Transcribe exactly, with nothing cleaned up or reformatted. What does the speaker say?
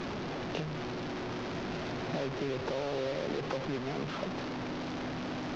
הייתי בתור, בתוך בניין אחד.